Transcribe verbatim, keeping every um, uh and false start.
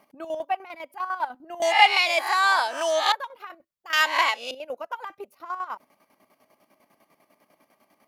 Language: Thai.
หนูเป็นแมเนเจอร์หนูเป็นแมเนเจอร์หนูก็ต้องทำตามแบบนี้หนูก็ต้องรับผิดชอบ